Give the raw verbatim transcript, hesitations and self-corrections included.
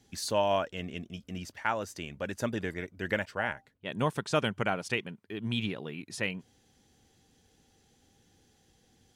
saw in, in, in East Palestine, but it's something they're gonna, they're going to track. Yeah, Norfolk Southern put out a statement immediately saying,